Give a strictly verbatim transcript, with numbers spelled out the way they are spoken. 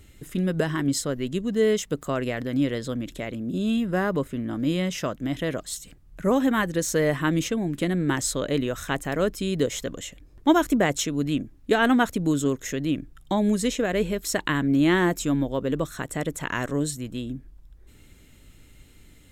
فیلم به همین سادگی بودش، به کارگردانی رضا میرکریمی و با فیلمنامه شادمهر راستی. راه مدرسه همیشه ممکنه مسائل یا خطراتی داشته باشه. ما وقتی بچه بودیم یا الان وقتی بزرگ شدیم، آموزشی برای حفظ امنیت یا مقابله با خطر تعرض دیدیم؟